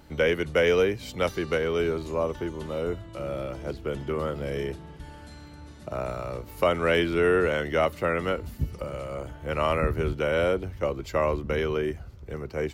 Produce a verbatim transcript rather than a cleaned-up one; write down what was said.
David Bailey, Snuffy Bailey, as a lot of people know, uh, has been doing a uh, fundraiser and golf tournament uh, in honor of his dad called the Charles Bailey Invitational.